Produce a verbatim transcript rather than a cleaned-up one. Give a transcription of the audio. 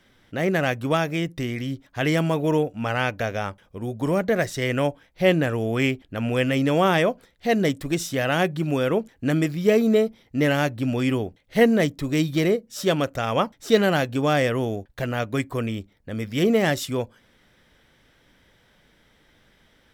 na ina rangi wa gĩtĩri harĩa magũrũ marangaga. Rungu rwa ndaraca ĩno hena rũĩ na mwena-inĩ wayo hena itugĩ cia rangi mwerũ na mĩthia-inĩ nĩ rangi mũirũ. Hena itugĩ igĩrĩ cia matawa ciena rangi wa yellow kana ngoikoni na mĩthia-inĩ yacio